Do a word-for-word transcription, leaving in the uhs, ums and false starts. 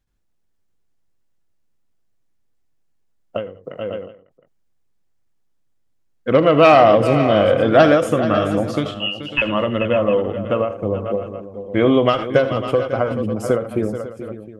ايوه ايوه. رامي بقى اظن الاهلي اصلا ما ما وصلش مع رامي ربيعه لو متابع في الأخبار. بيقول له معاك ثلاث ماتشات تحدد مصيرك فيهم.